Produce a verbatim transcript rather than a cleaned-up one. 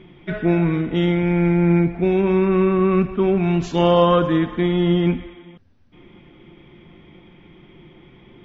إن كنتم صادقين.